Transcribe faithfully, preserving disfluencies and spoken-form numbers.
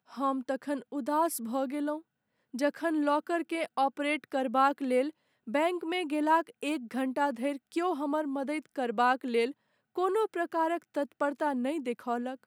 हम तखन उदास भऽ गेलहुँ जखन लॉकरकेँ ऑपरेट करबाक लेल बैंकमे गेलाक एक घण्टा धरि क्यो हमर मदति करबाक लेल कोनो प्रकारक तत्परता नहि देखौलक।